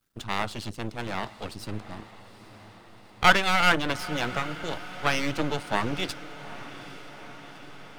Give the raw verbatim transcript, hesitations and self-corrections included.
茶事事千天聊，我是千鹏。二零二二年的新年刚过，关于中国房地产，